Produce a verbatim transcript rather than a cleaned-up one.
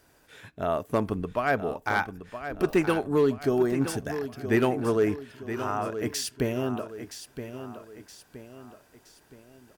Uh, thumping the Bible, uh, thumping the Bible, but they don't really go into that. They don't really, they don't really expand, expand, expand, expand, expand.